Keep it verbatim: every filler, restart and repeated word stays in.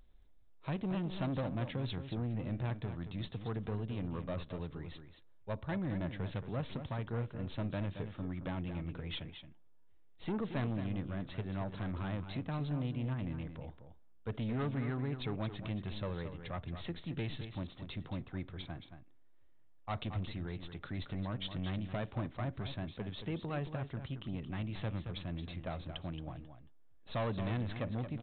High-demand Sunbelt metros are feeling the impact of reduced affordability and robust deliveries, while primary metros have less supply growth and some benefit from rebounding immigration. Single-family unit rents hit an all-time high of two thousand eighty-nine in April, but the year-over-year rates are once again decelerated, dropping sixty basis points to two point three percent. Occupancy rates decreased in March to ninety-five point five percent, but have stabilized after peaking at ninety-seven percent in two thousand twenty-one. Solid demand has kept multi